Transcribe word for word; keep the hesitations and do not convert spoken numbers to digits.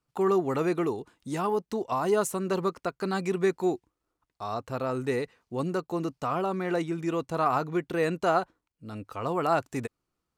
ಹಾಕ್ಕೊಳೋ ಒಡವೆಗಳು ಯಾವತ್ತೂ ಆಯಾ ಸಂದರ್ಭಕ್ ತಕ್ಕನಾಗಿರ್ಬೇಕು, ಆ ಥರ ಅಲ್ದೇ ಒಂದಕ್ಕೊಂದು ತಾಳಮೇಳ ಇಲ್ದಿರೋ ಥರ ಆಗ್ಬಿಟ್ರೆ ಅಂತ ನಂಗ್ ಕಳವಳ ಆಗ್ತಿದೆ.